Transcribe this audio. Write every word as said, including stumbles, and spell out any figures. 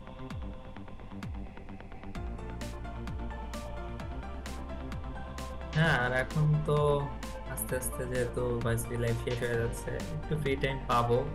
হ্যাঁ, আর এখন তো আস্তে আস্তে যেহেতু ভার্সিটি লাইফ শেষ হয়ে যাচ্ছে, একটু ফ্রি টাইম পাবো।